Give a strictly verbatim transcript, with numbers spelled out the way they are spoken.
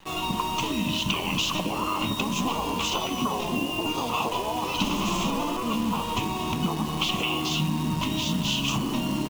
Please don't squirm. Those ropes, I know the hole is firm. No chance this is true.